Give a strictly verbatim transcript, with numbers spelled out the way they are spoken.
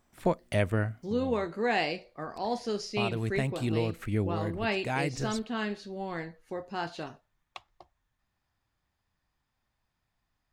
forever. Blue or gray are also seen Father, we frequently, thank you, Lord, for your while word, white is sometimes us. worn for Pascha.